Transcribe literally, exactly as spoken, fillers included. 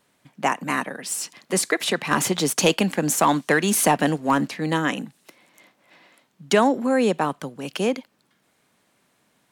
that matters. The scripture passage is taken from Psalm thirty-seven, one through nine. Don't worry about the wicked.